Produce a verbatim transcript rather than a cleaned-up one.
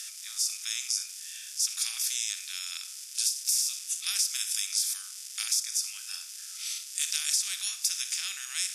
you know, some things and some coffee and uh, just some last minute things for baskets and whatnot. And uh, so I go up to the counter, right?